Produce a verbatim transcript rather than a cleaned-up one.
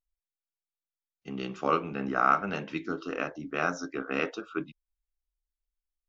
In den folgenden Jahren entwickelte er diverse Geräte für die